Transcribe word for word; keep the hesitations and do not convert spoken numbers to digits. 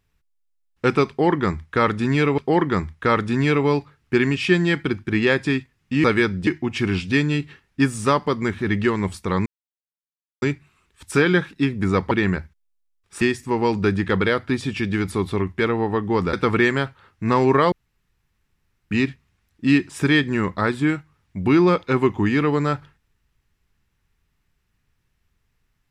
Этот орган координировал, орган координировал перемещение предприятий и совет учреждений из западных регионов страны в целях их безопасности. Время действовал до декабря тысяча девятьсот сорок первого года. В это время на Урал, Сибирь и Среднюю Азию было эвакуировано